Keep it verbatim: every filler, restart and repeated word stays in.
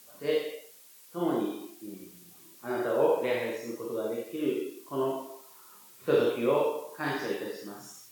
で共にあなたを礼拝することができるこのひとときを感謝いたします。